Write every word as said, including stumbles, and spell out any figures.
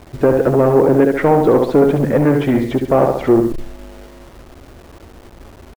that allow electrons of certain energies to pass through.